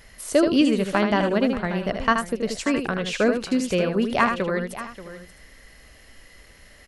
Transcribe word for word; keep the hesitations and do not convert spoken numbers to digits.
So easy to find out a wedding party that passed through the street on a Shrove Tuesday a week afterwards.